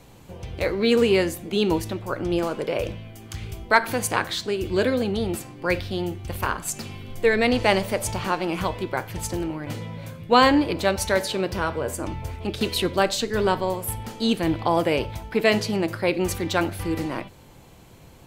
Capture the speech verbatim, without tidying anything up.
It really is the most important meal of the day. Breakfast actually literally means breaking the fast. There are many benefits to having a healthy breakfast in the morning. One, it jumpstarts your metabolism and keeps your blood sugar levels even all day, preventing the cravings for junk food and that